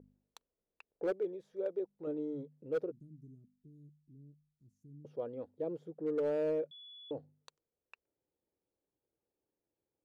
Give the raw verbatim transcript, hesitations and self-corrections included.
Club Enisua be kunani Notre-Dame de la Paix le soignant. Yam Souklo non.